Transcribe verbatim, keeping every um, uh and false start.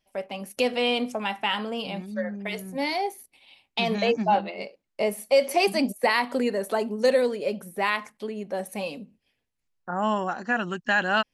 for Thanksgiving, for my family, and mm. for Christmas. And mm-hmm, they mm-hmm. love it. It's, it tastes exactly this, like literally exactly the same. Oh, I gotta look that up.